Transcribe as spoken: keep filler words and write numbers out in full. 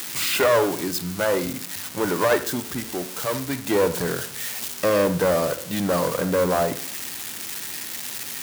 show is made when the right two people come together and, uh, you know, and they're like,